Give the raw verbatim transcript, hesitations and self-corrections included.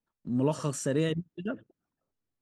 ملخص سريع كده.